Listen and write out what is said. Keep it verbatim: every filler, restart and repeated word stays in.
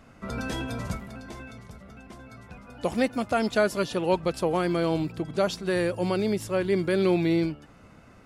תוכנית מאתיים תשע עשרה של רוק בצהריים היום תוקדש לאומנים ישראלים בינלאומיים